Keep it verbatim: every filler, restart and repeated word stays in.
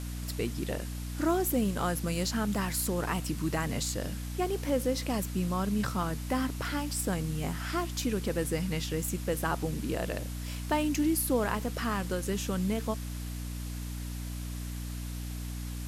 بگیره. راز این آزمایش هم در سرعتی بودنشه. یعنی پزشک از بیمار میخواد در پنج ثانیه هر چی رو که به ذهنش رسید به زبون بیاره و اینجوری سرعت پردازش و نقا